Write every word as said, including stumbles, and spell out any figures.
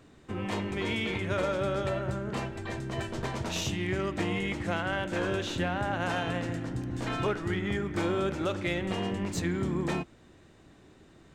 Meet her, she'll be kinda shy, but real good looking too.